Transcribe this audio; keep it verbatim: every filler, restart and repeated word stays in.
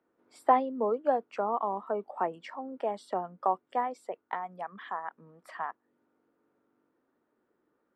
細妹約左我去葵涌嘅上角街食晏飲下午茶